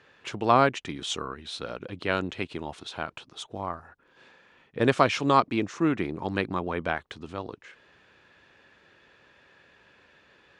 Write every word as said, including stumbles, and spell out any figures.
"'Much obliged to you, sir,' he said, again taking off his hat to the squire. "'And if I shall not be intruding, I'll make my way back to the village.'